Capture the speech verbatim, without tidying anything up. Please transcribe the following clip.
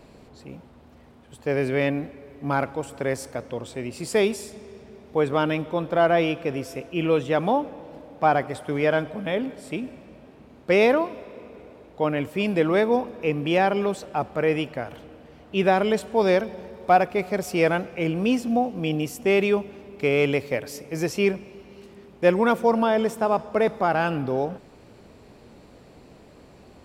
¿sí? Si ustedes ven Marcos tres, catorce, dieciséis, pues van a encontrar ahí que dice, y los llamó para que estuvieran con él, ¿sí? Pero con el fin de luego enviarlos a predicar y darles poder para que ejercieran el mismo ministerio que él ejerce. Es decir, de alguna forma él estaba preparando